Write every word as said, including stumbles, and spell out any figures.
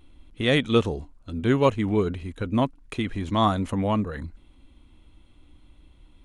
He ate little, and do what he would, he could not keep his mind from wandering.